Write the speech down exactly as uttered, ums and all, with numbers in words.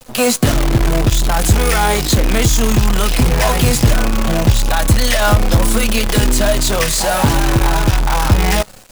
Against the move, start to right, check, make sure you looking right. Against the move, start to left, don't forget to touch yourself.